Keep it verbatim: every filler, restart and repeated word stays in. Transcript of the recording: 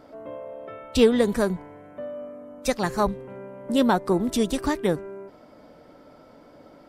Triệu Lân khân: Chắc là không, nhưng mà cũng chưa dứt khoát được.